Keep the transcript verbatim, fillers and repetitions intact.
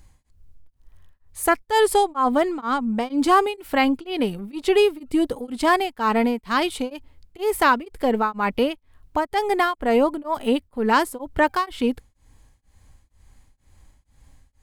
સત્તરસો બાવનમાં બેન્જામિન ફ્રેન્કલિને વીજળી વિદ્યુતઊર્જાને કારણે થાય છે તે સાબિત કરવા માટે પતંગના પ્રયોગનો એક ખુલાસો પ્રકાશિત